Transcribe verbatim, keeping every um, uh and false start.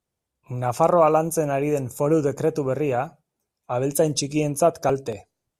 Nafarroa lantzen ari den foru dekretu berria, abeltzain txikientzat kalte.